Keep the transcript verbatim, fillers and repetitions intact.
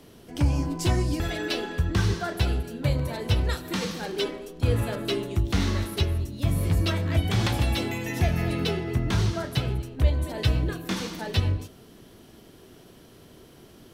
Came to you. Not body, mentally, not physically. There's a way you cannot see. Yes, it's my identity. Check me, baby. Not body, mentally, not physically.